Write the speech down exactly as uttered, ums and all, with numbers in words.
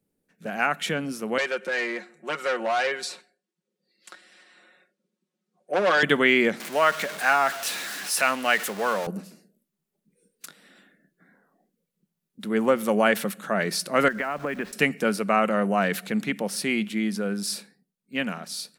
the actions, the way that they live their lives? Or do we look, act, sound like the world? Do we live the life of Christ? Are there godly distinctives about our life? Can people see Jesus in us?